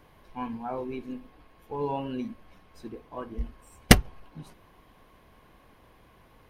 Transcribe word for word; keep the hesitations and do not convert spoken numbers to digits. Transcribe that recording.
on while waving forlornly to the audience.